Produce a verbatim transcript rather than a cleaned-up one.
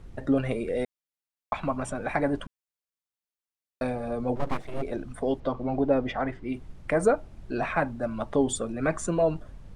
لونها ايه، احمر مثلا، الحاجه دي آه، موجوده في في اوضتك، موجوده مش عارف ايه كذا، لحد ما توصل لماكسيمم